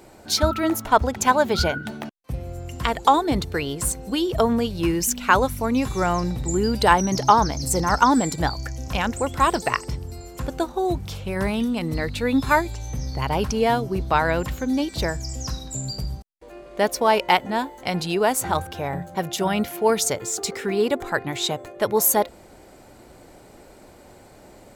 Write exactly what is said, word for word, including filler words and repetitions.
Children's Public Television. At Almond Breeze, we only use California-grown Blue Diamond almonds in our almond milk, and we're proud of that. But the whole caring and nurturing part, that idea we borrowed from nature. That's why Aetna and U S Healthcare have joined forces to create a partnership that will set